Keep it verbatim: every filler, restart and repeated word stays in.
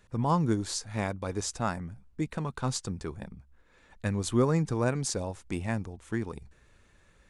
The mongoose had by this time become accustomed to him, and was willing to let himself be handled freely.